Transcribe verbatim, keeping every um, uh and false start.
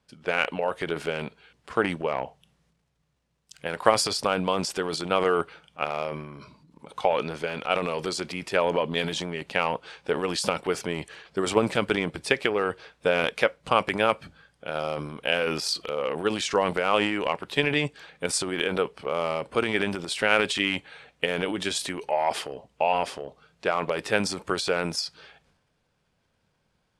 that market event pretty well. And across this nine months, there was another, um, call it an event. I don't know. There's a detail about managing the account that really stuck with me. There was one company in particular that kept popping up um, as a really strong value opportunity. And so we'd end up uh, putting it into the strategy, and it would just do awful, awful, down by tens of percents.